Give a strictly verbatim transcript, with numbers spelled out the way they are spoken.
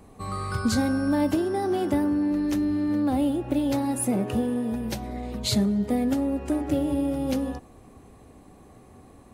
जन्मदिनमिदं मयि प्रिया सखे शं तनोतु ते।